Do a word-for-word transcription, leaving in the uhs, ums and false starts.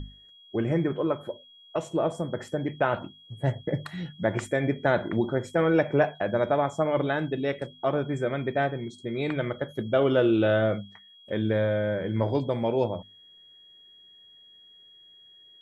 والهند بتقول لك اصل اصلا باكستان دي بتاعتي. باكستان دي بتاعتي، وباكستان يقول لك لا ده انا تبع سمرلاند اللي هي كانت ارض زمان بتاعت المسلمين لما كانت في الدوله ال- ال- المغول دمروها.